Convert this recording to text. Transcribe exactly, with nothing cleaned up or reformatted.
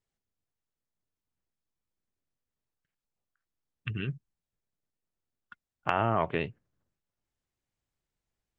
Ujú. Ah, ok.